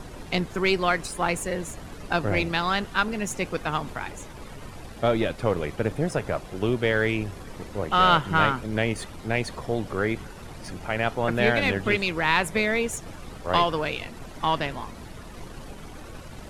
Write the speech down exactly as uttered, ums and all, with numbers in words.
and three large slices of right. green melon, I'm going to stick with the home fries. Oh, yeah, totally. But if there's like a blueberry, like uh-huh. a ni- nice nice cold grape, some pineapple in if there. If you're going to bring just... me raspberries, right. all the way in, all day long.